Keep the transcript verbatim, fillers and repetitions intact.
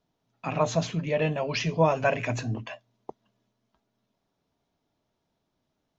Arraza zuriaren nagusigoa aldarrikatzen dute.